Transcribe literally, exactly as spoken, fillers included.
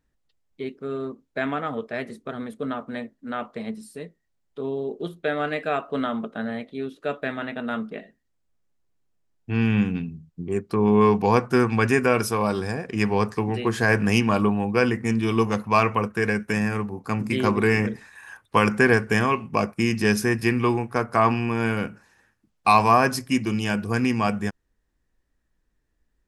एक पैमाना होता है जिस पर हम इसको नापने नापते हैं जिससे। तो उस पैमाने का आपको नाम बताना है कि उसका पैमाने का नाम क्या है। हम्म ये तो बहुत मजेदार सवाल है। ये बहुत लोगों जी को शायद नहीं मालूम होगा, लेकिन जो लोग अखबार पढ़ते रहते हैं और भूकंप की जी, बिल्कुल खबरें बिल्कुल। पढ़ते रहते हैं, और बाकी जैसे जिन लोगों का काम अ, आवाज की दुनिया, ध्वनि माध्यम